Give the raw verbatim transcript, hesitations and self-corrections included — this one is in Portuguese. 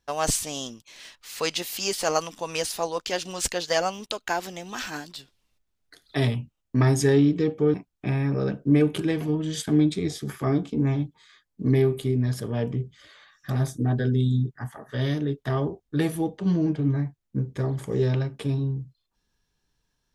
Então, assim, foi difícil. Ela no começo falou que as músicas dela não tocavam em nenhuma rádio. É, mas aí depois ela meio que levou justamente isso, o funk, né? Meio que nessa vibe relacionada ali à favela e tal, levou pro mundo, né? Então foi ela quem